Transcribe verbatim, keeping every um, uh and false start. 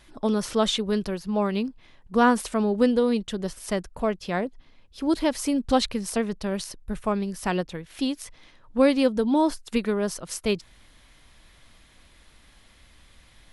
on a slushy winter's morning, glanced from a window into the said courtyard, he would have seen Plushkin's servitors performing salutary feats worthy of the most vigorous of stage